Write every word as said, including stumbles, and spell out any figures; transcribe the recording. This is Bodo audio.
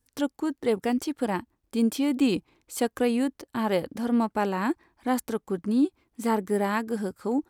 राष्ट्रकूट रेबगान्थिफोरा दिन्थियो दि चक्रयुध आरो धर्मपालआ राष्ट्रकूटनि जारगोरा गोहोखौ